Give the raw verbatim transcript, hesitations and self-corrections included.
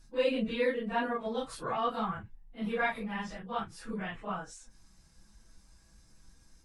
Wig and beard and venerable looks were all gone, and he recognized at once who Wrent was.